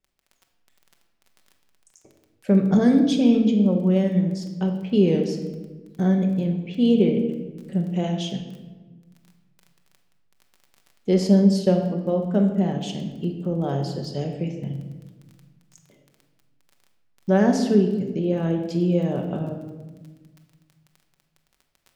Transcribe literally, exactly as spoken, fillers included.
From unchanging awareness appears unimpeded compassion. This unstoppable compassion equalizes everything. Last week, the idea of